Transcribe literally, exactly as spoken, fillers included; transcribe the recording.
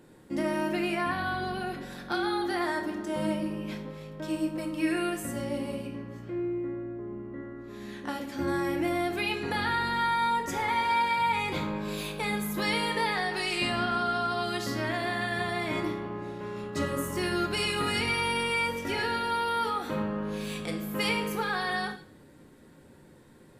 Every hour of every day, keeping you safe. I'd climb every mountain and swim every ocean just to be with you and fix what